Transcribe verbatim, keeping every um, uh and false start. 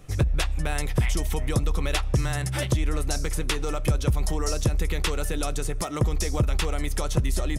Bang bang, ciuffo biondo come Ratman. Giro lo snapback se vedo la pioggia, fanculo la gente che ancora si elogia. Se parlo con te guarda ancora mi scoccia. Di solito